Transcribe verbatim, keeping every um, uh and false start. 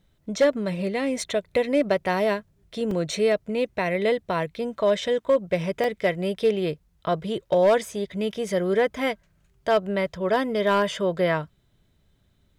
जब महिला इंस्ट्रक्टर ने बताया कि मुझे अपने पैरेलल पार्किंग कौशल को बेहतर करने के लिए अभी और सीखने की ज़रूरत है तब मैं थोड़ा निराश हो गया।